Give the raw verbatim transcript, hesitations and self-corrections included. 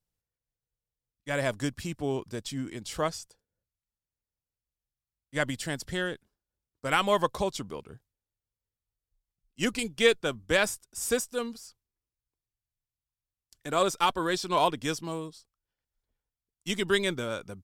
You got to have good people that you entrust. You got to be transparent. But I'm more of a culture builder. You can get the best systems and all this operational, all the gizmos. You can bring in the, the